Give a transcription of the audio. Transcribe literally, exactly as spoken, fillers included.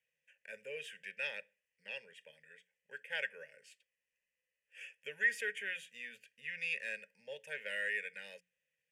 and those who did not, non-responders, were categorized. The researchers used uni and multivariate analysis